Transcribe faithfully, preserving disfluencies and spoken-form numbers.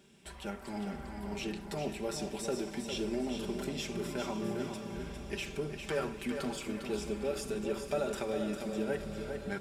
En tout cas, quand, quand j'ai le temps, tu vois, c'est pour ça, depuis que j'ai mon entreprise, je peux faire un minute et je peux perdre du temps sur une pièce de bœuf, c'est-à-dire pas la travailler tout direct, mais